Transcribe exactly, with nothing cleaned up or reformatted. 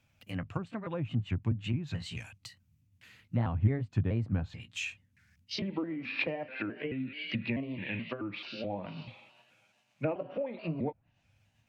in a personal relationship with Jesus yet. Now, here's today's message. Hebrews chapter eight, beginning in verse one. Now, the point in what